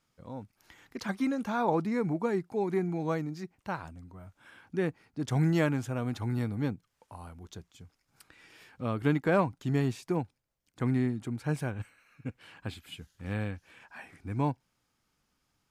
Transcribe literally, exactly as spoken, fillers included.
자기는 다 어디에 뭐가 있고 어디에 뭐가 있는지 다 아는 거야. 근데 이제 정리하는 사람은 정리해 놓으면 아, 못 찾죠. 어, 그러니까요, 김혜희 씨도 정리 좀 살살 하십시오. 예. 아이, 근데 뭐